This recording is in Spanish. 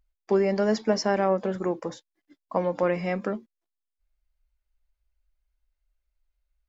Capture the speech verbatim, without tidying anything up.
pudiendo desplazar a otros grupos, como por ejemplo